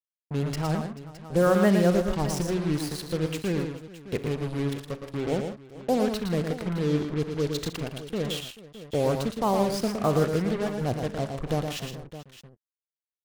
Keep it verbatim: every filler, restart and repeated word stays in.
Meantime, there are many other possible uses for the tree. It may be used for fuel, or to make a canoe with which to catch fish, or to follow some other indirect method of production.